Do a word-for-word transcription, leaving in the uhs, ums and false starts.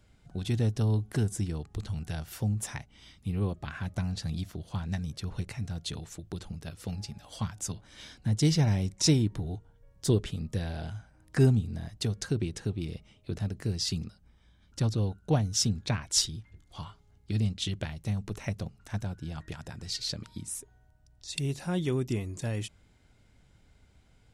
我觉得都各自有不同的风采。你如果把它当成一幅画，那你就会看到九幅不同的风景的画作。那接下来这一部作品的歌名呢，就特别特别有它的个性了，叫做惯性诈欺。哇，有点直白，但又不太懂它到底要表达的是什么意思。其实它有点在